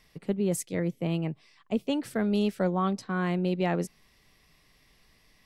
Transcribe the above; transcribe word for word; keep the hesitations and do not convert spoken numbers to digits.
It could be a scary thing. And I think for me, for a long time, maybe I was